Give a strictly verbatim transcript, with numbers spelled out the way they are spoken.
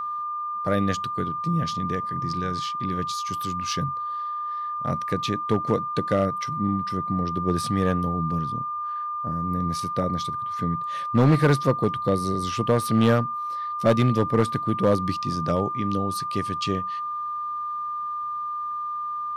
прави нещо, което ти нямаш идея как да излязеш или вече се чувстваш душен. А, така че толкова така човек може да бъде смирен много бързо. А, не, не се стават нещата като филмите. Много ми харесва това, което каза, защото аз самия, това е един от въпросите, които аз бих ти задал и много се кефя, че